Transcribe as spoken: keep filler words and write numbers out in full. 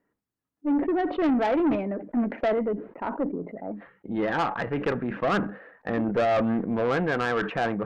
Thanks so much for inviting me, and I'm excited to talk with you today. Yeah, I think it'll be fun. And um, Melinda and I were chatting